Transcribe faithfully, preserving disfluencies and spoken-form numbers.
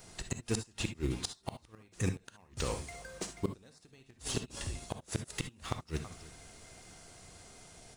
The intercity routes operate in the corridor with an estimated fleet of fifteen hundred